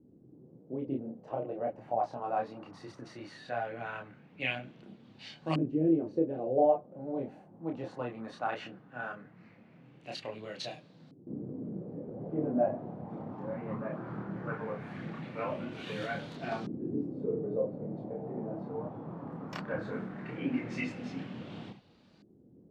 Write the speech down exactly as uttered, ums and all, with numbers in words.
we didn't totally rectify some of those inconsistencies. So, um, you know, on the journey, I've said that a lot, and we've, we're just leaving the station. Um, that's probably where it's at. Given that journey and that level of development that they're at, um, is this the sort of results we expected in that sort of, that sort of inconsistency?